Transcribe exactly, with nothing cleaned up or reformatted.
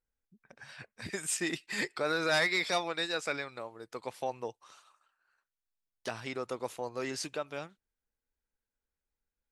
Sí, cuando sabe que en japonés ya sale un nombre, tocó fondo. Yahiro tocó fondo. ¿Y el subcampeón?